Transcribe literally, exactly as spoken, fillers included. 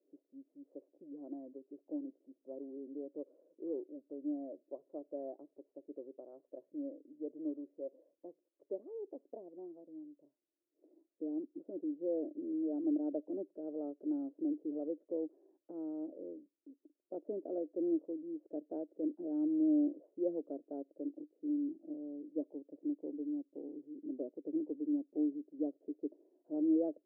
čistící sestříhané do těch konických tvarů, jindy je to uh, úplně placaté a v podstatě to vypadá strašně jednoduše. Tak která je ta správná varianta? Já musím říct, že já mám ráda konická vlákna s menší hlavičkou a uh, pacient ale ke mně chodí s kartáčkem a já mu s jeho kartáčkem učím, uh, jakou technikou by měl použít, nebo jakou techniku by měl použít, jak čistit, hlavně jak